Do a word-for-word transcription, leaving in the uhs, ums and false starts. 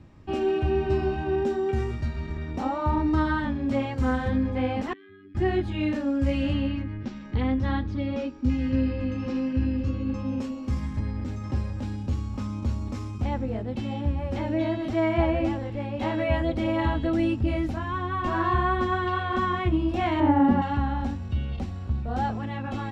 Oh, Monday, Monday, how could you leave and not take me? Every other day, every other day, every other day, every other day of the week is fine, yeah. But whenever my